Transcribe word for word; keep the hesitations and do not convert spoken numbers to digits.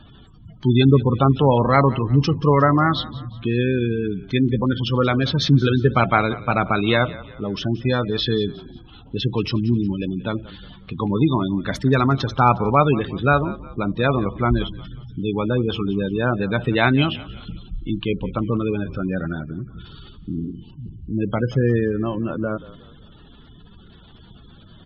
pudiendo por tanto ahorrar otros muchos programas que tienen que ponerse sobre la mesa simplemente para, para, para paliar la ausencia de ese, de ese colchón mínimo elemental que, como digo, en Castilla-La Mancha está aprobado y legislado, planteado en los planes de igualdad y de solidaridad desde hace ya años y que por tanto no deben extrañar a nadie, ¿no? Me parece no, la,